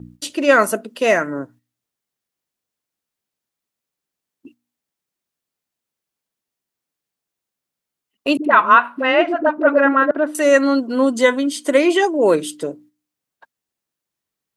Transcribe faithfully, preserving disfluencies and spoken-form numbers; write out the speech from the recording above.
de criança pequena? Então, a festa está programada para ser no, no dia vinte e três de agosto.